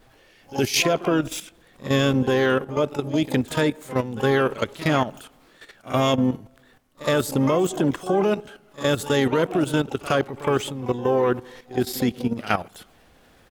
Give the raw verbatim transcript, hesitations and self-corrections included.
the shepherds and their what the, we can take from their account um, as the most important, as they represent the type of person the Lord is seeking out.